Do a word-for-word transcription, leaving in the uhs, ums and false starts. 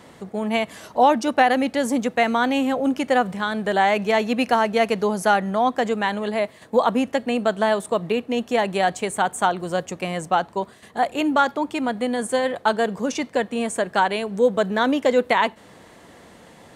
महत्वपूर्ण है और जो पैरामीटर्स हैं, जो पैमाने हैं, उनकी तरफ ध्यान दिलाया गया। ये भी कहा गया कि दो हज़ार नौ का जो मैनुअल है वो अभी तक नहीं बदला है, उसको अपडेट नहीं किया गया। छः सात साल गुजर चुके हैं इस बात को। इन बातों के मद्देनज़र अगर घोषित करती हैं सरकारें वो बदनामी का जो टैग